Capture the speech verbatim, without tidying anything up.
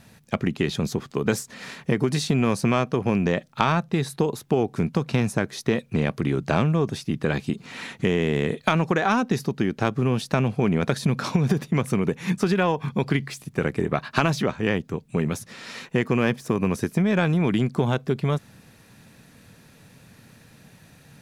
アプリケーションソフトです。ご自身のスマートフォンでアーティストスポークンと検索して、ね、アプリをダウンロードしていただき、えー、あのこれアーティストというタブの下の方に私の顔が出ていますので、そちらをクリックしていただければ話は早いと思います。えー、このエピソードの説明欄にもリンクを貼っておきます。